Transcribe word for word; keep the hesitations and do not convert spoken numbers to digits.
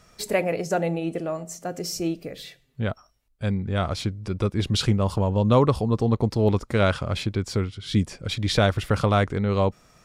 strenger is dan in Nederland. Dat is zeker. Ja, en ja, als je, dat is misschien dan gewoon wel nodig om dat onder controle te krijgen als je dit zo ziet. Als je die cijfers vergelijkt in Europa.